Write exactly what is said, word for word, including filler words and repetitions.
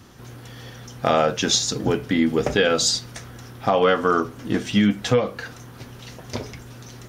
uh, just would be with this. However, if you took